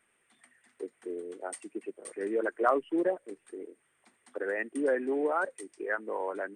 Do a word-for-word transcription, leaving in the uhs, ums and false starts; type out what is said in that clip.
Este, así que se procedió a la clausura este, preventiva del lugar, eh, quedando la,